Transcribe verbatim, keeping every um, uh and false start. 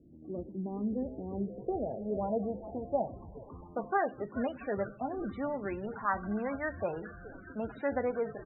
look longer and thinner. You want to do two things. So first is to make sure that any jewelry you have near your face, make sure that it is